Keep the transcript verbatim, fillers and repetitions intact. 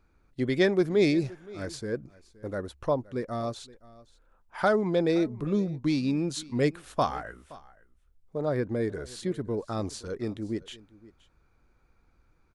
"You begin with me," I said, and I was promptly asked, "How many blue beans make five?" When I had made a suitable answer into which